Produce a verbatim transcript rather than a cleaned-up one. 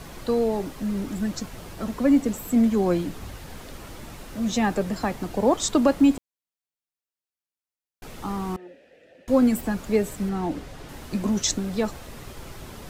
то, значит, руководитель с семьей уезжает отдыхать на курорт, чтобы отметить. Пони, соответственно, игрушечный уехал